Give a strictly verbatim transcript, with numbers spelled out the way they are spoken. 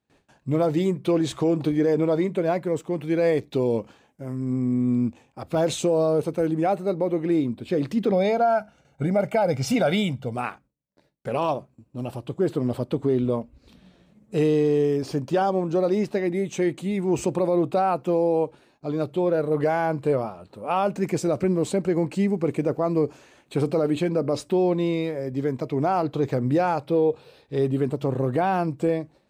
non ha vinto gli scontri diretti, non ha vinto neanche lo scontro diretto, um, ha perso, è stata eliminata dal Bodo Glimt, cioè il titolo era rimarcare che sì, l'ha vinto, ma però non ha fatto questo, non ha fatto quello. E sentiamo un giornalista che dice Chivu sopravvalutato, allenatore arrogante o altro, altri che se la prendono sempre con Chivu perché da quando c'è stata la vicenda Bastoni è diventato un altro, è cambiato, è diventato arrogante.